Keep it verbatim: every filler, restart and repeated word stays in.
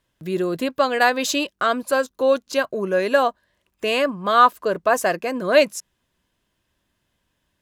विरोधी पंगडाविशीं आमचो कोच जें उलयलो तें माफ करपासारकें न्हयच.